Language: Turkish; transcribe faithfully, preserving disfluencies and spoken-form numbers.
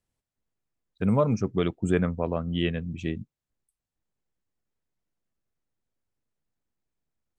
Senin var mı çok böyle kuzenin falan, yeğenin bir şeyin?